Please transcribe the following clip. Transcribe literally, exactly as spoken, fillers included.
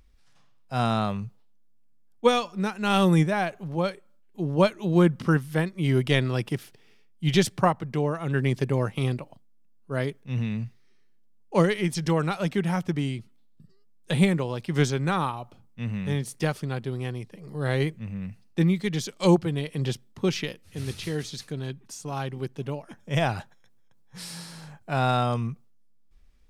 Um, well, not not only that, what what would prevent you again? Like if you just prop a door underneath the door handle, right? Mm-hmm. Or it's a door, not like it would have to be a handle. Like if there's a knob, mm-hmm. then it's definitely not doing anything, right? Mm-hmm. Then you could just open it and just push it, and the chair's just going to slide with the door. Yeah. Um.